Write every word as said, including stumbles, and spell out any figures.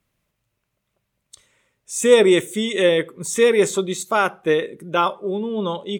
Serie, fi- eh, serie soddisfatte da un uno